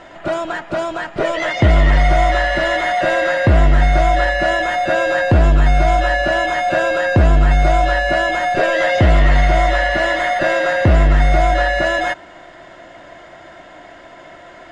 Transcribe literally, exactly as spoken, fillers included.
Toma, toma, toma, toma, toma, toma, toma, toma, toma, toma, toma, toma, toma, toma, toma, toma, toma, toma, toma, toma, toma, toma, toma, toma, toma.